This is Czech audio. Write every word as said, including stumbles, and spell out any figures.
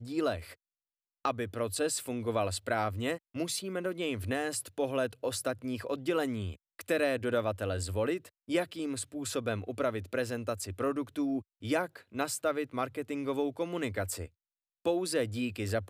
dílech. Aby proces fungoval správně, musíme do něj vnést pohled ostatních oddělení, které dodavatele zvolit, jakým způsobem upravit prezentaci produktů, jak nastavit marketingovou komunikaci. Pouze díky zapojení